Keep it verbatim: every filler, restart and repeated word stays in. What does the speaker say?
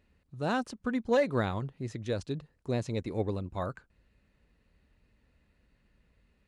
That's a pretty playground, he suggested, glancing at the Oberlin Park.